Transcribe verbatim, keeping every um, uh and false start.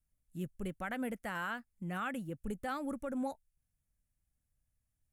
இப்படி படம் எடுத்தா நாடு எப்படித்தான் உருப்படுமோ?